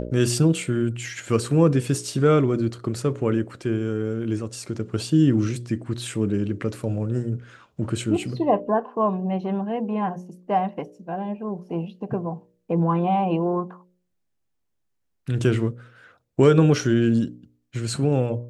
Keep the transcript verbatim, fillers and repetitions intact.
Mais sinon, tu, tu vas souvent à des festivals ou à des trucs comme ça pour aller écouter euh, les artistes que tu apprécies ou juste t'écoutes sur les, les plateformes en ligne ou que sur Juste YouTube? sur les plateformes, mais j'aimerais bien assister à un festival un jour. C'est juste que bon, les moyens et autres. Ok, je vois. Ouais, non, moi je suis, je vais souvent